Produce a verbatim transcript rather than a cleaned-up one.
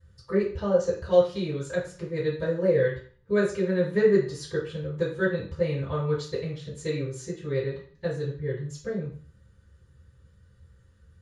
Great palace at Kalkhi was excavated by Layard, who has given a vivid description of the verdant plain on which the ancient city was situated, as it appeared in spring.